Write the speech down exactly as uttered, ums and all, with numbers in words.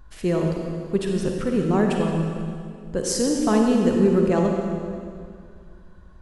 field, which was a pretty large one, but soon finding that we were galloping